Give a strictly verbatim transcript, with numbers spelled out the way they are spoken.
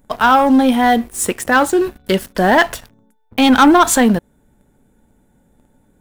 I only had six thousand, if that. And I'm not saying that